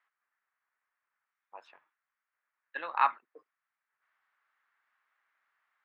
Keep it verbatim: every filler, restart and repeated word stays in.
अच्छा, चलो आप